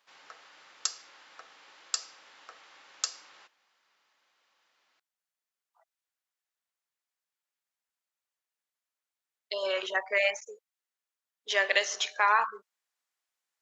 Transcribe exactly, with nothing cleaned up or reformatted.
É, já cresce já cresce de carro.